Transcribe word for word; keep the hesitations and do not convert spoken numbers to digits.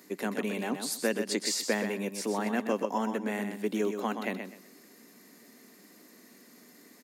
The company announced that it's expanding its lineup of on-demand video content.